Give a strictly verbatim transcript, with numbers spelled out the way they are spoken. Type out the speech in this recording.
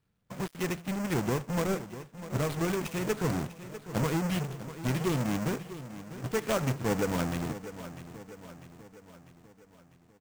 gerektiğini biliyor. Dört numara biraz böyle şeyde kalıyor. Ama Embiid geri döndüğünde bu tekrar bir problem haline geliyor.